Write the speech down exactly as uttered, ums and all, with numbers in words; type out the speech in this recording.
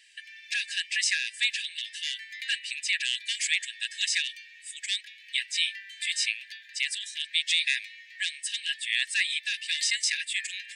乍看之下非常老套，但凭借着高水准的特效、服装、演技、剧情、节奏和 B G M， 让苍兰诀在一大票仙侠剧中